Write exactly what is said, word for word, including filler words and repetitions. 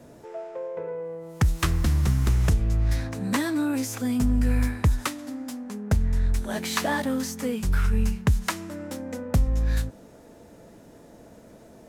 Memories linger like shadows, they creep.